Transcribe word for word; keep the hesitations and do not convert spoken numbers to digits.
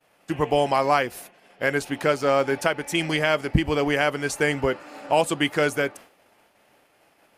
Super Bowl in my life, and it's because uh, the type of team we have, the people that we have in this thing, but also because that